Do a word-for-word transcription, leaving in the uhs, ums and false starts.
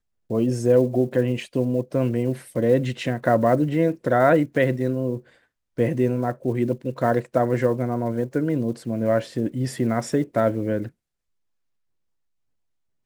Pois é, o gol que a gente tomou também, o Fred tinha acabado de entrar e perdendo, perdendo na corrida pra um cara que tava jogando há noventa minutos, mano. Eu acho isso inaceitável, velho.